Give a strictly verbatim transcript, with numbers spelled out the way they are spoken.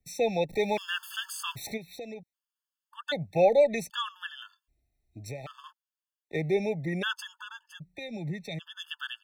ମୋତେ ମୋ Netflix subscription ଗୋଟେ ବଡ଼ ଡିସ୍କାଉଣ୍ଟ ମିଳିଲା ଯାହା ଏବେ ମୁଁ ବିନା ଚିନ୍ତାରେ ଯେତେ ମୁଭି ଚାହିଁବି ଦେଖିପାରିବି।